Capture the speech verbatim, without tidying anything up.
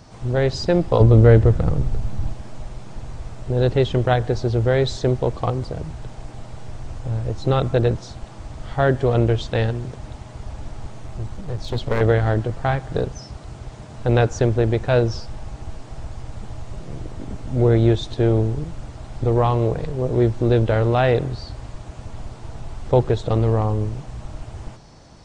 Very simple, but very profound. Meditation practice is a very simple concept. Uh, it's not that it's hard to understand. It's just very, very hard to practice. And that's simply because we're used to the wrong way. We've lived our lives focused on the wrong